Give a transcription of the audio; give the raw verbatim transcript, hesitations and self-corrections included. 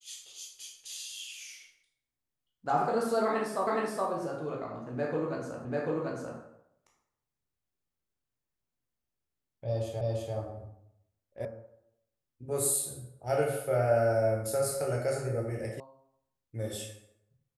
ده على فكره ده السؤال الوحيد الصعب الوحيد الصعب اللي سالته لك عامه، الباقي كله كان سهل، الباقي كله كان سهل. ماشي ماشي يا عم. بص، عارف آه، مسلسل لا كاسا دي بابيل اكيد. ماشي.